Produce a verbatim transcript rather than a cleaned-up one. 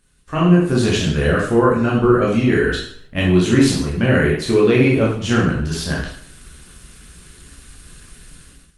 prominent physician there for a number of years, and was recently married to a lady of German descent.